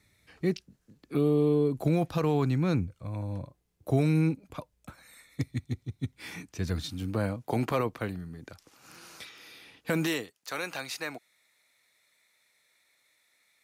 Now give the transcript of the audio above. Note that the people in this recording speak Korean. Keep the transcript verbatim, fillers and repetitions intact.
예, 어, 공오팔오님은 어, 공 제정신 좀 봐요. 공팔오팔님입니다. 현디, 저는 당신의 목